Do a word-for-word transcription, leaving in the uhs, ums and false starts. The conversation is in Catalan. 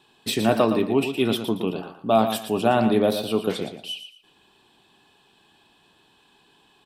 Aficionat al dibuix i l'escultura, va exposar en diverses ocasions.